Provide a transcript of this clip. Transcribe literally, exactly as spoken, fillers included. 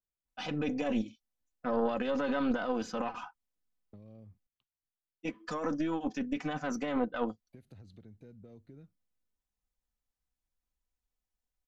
بحب الجري. هو رياضة جامدة أوي صراحة. اه. بتديك كارديو وبتديك نفس جامد أوي. تفتح سبرنتات بقى وكده.